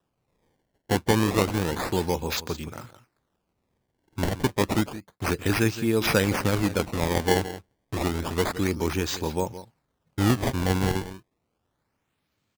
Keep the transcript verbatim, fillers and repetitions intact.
Potom zaznelo slovo Hospodina. Máte pocit, že Ezechiel sa im snaží dať naľavo, že zvestuje Božie slovo? Nic moment.